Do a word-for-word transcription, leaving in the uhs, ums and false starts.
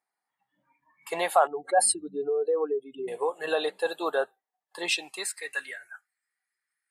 che ne fanno un classico di onorevole rilievo nella letteratura trecentesca italiana.